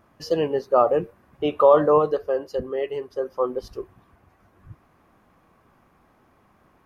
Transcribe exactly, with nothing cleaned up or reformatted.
In his garden, he called over the fence and made himself understood.